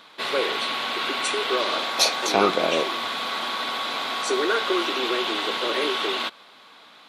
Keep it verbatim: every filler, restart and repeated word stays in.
players would be too broad. Tell me about it. So we're not going to do rankings or anything.